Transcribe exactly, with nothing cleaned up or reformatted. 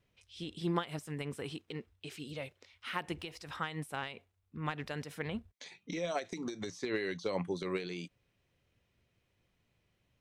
he he might have some things that he, if he, you know, had the gift of hindsight, might have done differently? Yeah, I think that the Syria examples are really